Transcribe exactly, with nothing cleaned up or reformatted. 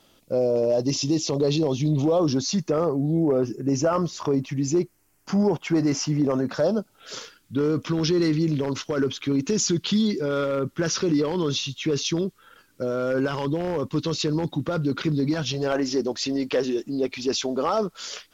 euh, a décidé de s'engager dans une voie où, je cite, hein, où euh, les armes seraient utilisées pour tuer des civils en Ukraine, de plonger les villes dans le froid et l'obscurité, ce qui euh, placerait l'Iran dans une situation euh, la rendant potentiellement coupable de crimes de guerre généralisés. Donc c'est une, une accusation grave